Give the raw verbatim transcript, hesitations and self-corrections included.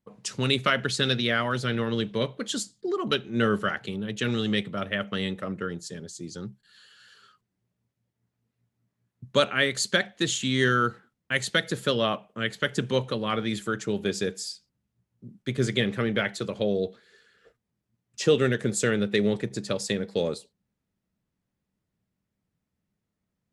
twenty-five percent of the hours I normally book, which is a little bit nerve-wracking. I generally make about half my income during Santa season. But I expect this year, I expect to fill up. I expect to book a lot of these virtual visits because, again, coming back to the whole children are concerned that they won't get to tell Santa Claus.